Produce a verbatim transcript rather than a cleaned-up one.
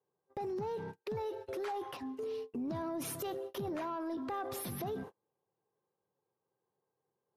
But lick, lick, lick, no sticky lollipops, fake